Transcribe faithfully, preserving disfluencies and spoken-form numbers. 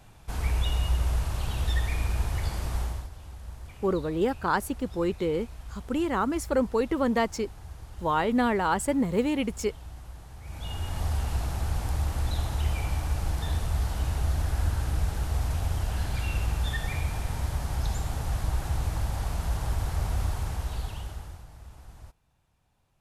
ஒரு வழியா காசிக்கு போயிட்டு அப்படியே ராமேஸ்வரம் போயிட்டு வந்தாச்சு. வாழ்நாள் ஆசை நிறைவேறிடுச்சு.